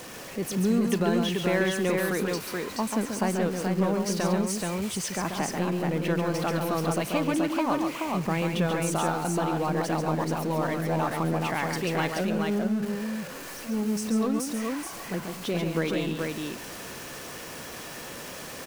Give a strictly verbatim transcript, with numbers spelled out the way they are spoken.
It's, it's moved a bunch, bunch bears no fruit. no fruit. Also, also side note, side Rolling Stones, Stones just got that name when a journalist on the phone was like, hey, what are you called? And Brian Jones saw a Muddy Waters album on the floor and read off one of the tracks, being like, being like, Rolling Stones? Like Jan Brady.